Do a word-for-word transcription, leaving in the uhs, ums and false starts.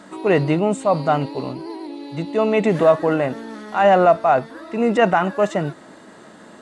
করে দ্বিগুণ সব দান করুন। দ্বিতীয় মেয়েটি দোয়া করলেন, আয় আল্লাহ পাক, তিনি যা দান করেছেন